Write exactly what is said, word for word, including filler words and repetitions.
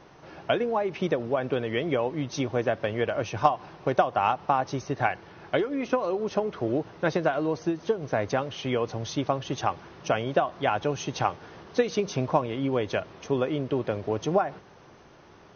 而另外一批的五万吨的原油，预计会在本月的二十号会到达巴基斯坦。而由于说俄乌冲突，那现在俄罗斯正在将石油从西方市场转移到亚洲市场。最新情况也意味着，除了印度等国之外，